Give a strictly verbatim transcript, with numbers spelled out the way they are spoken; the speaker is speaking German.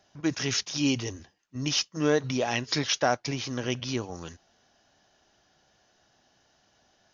betrifft jeden, nicht nur die einzelstaatlichen Regierungen.